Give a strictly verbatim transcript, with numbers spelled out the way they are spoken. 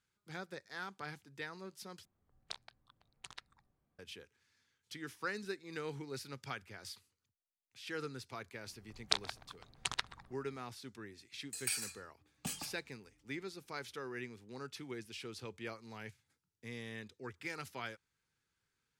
I have the app. I have to download something. That shit. To your friends that you know who listen to podcasts, share them this podcast if you think they'll listen to it. Word of mouth, super easy. Shoot fish in a barrel. Secondly, leave us a five-star rating with one or two ways the shows help you out in life, and Organifi.